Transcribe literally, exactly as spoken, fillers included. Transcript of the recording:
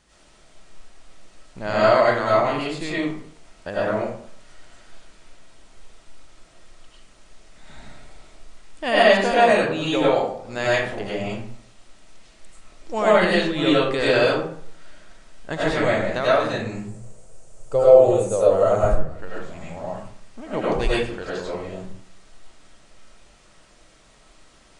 No, I do not want you to. I don't. Hey, it's kind of legal in the actual game. Or it is legal go. Actually, wait a minute. That was in gold and silver. I'm not for crystal anymore. I don't know what they get for crystal again.